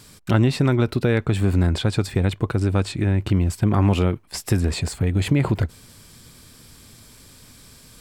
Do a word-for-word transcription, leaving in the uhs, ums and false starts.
A nie się nagle tutaj jakoś wywnętrzać, otwierać, pokazywać, kim jestem, a może wstydzę się swojego śmiechu, tak